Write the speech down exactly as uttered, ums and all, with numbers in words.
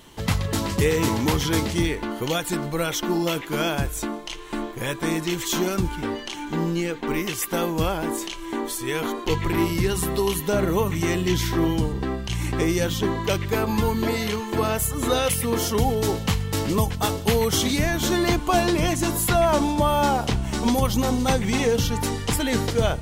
Эй, мужики, хватит брашку лакать, к этой девчонке не приставать. Всех по приезду здоровья лишу, я же как мумию вас засушу. Ну а уж ежели полезет сама, можно навешать слегка